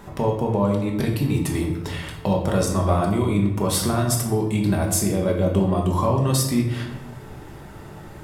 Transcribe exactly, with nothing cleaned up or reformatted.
Po povojni prekinitvi o praznovanju in poslanstvu Ignacijevega doma duhovnosti